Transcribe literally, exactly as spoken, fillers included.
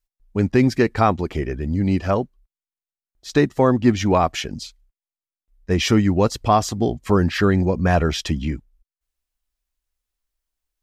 When things get complicated and you need help, State Farm gives you options. They show you what's possible for ensuring what matters to you.